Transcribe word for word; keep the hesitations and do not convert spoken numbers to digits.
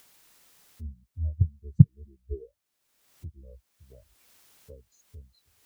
In Melbourne, there's a little boy who loves to watch Bud Spencer.